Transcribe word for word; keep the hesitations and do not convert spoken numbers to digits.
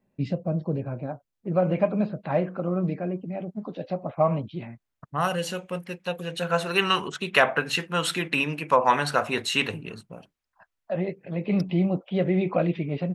ऋषभ पंत को देखा क्या, इस बार देखा तुमने सत्ताईस करोड़ में बिका, लेकिन यार उसने कुछ अच्छा परफॉर्म नहीं किया है। हाँ, ऋषभ पंत इतना कुछ अच्छा खास, लेकिन उसकी कैप्टनशिप में उसकी टीम की परफॉर्मेंस काफी अच्छी रही है इस बार। अरे लेकिन टीम उसकी अभी भी क्वालिफिकेशन